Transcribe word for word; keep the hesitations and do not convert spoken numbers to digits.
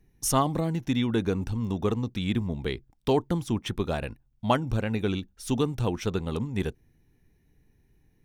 സാമ്പ്രാണിതിരിയുടെ ഗന്ധം നുകർന്നു തീരും മുമ്പേ തോട്ടം സൂക്ഷിപ്പുകാരൻ മൺഭരണികളിൽ സുഗന്ധൗഷധങ്ങളും നിരത്തി